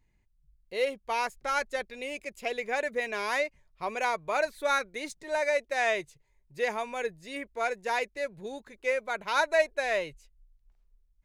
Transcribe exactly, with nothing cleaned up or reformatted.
एहि पास्ता चटनीक छल्हिगर भेनाइ हमरा बड़ स्वादिष्ट लगैत अछि जे हमर जीह पर जाइते भूखकेँ बढ़ा दैत अछि।